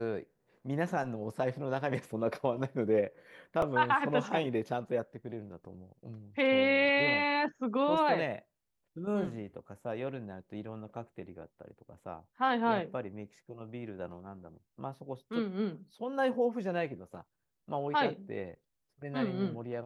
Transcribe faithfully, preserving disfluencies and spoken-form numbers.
皆さんのお財布の中身はそんな変わんないので、多分ああ、その確かに。範囲でちゃんとやってくれるんだと思う。うん、そう。でも、へえ、すそうするごい。とね、スムージうん。ーとかさ、夜になるといろんなカクテルがあったりとかさ、やっはいはい。ぱりメキシコのビールだの、なんだの。まあそこ、ちうょっと、んうん。そんなに豊富じゃないけどさ、まあ置いてあっはい。て、それなりうんうん。に盛り上が